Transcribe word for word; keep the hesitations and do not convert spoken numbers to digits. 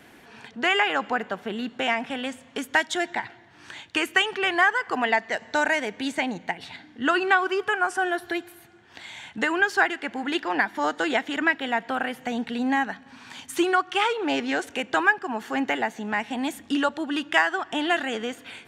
del aeropuerto Felipe Ángeles está chueca, que está inclinada como la Torre de Pisa en Italia. Lo inaudito no son los tweets de un usuario que publica una foto y afirma que la torre está inclinada, sino que hay medios que toman como fuente las imágenes y lo publicado en las redes